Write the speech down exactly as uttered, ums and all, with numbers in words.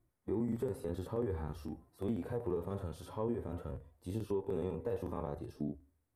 由于正弦是超越函数，所以开普勒方程是超越方程，即是说不能用代数方法解出。